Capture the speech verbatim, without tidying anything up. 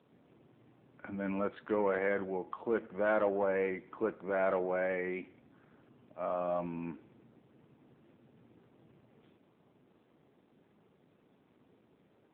And then let's go ahead, we'll click that away, click that away. Um,